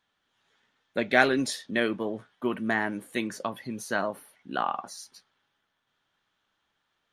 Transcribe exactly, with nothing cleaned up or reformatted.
The gallant, noble, good man thinks of himself last.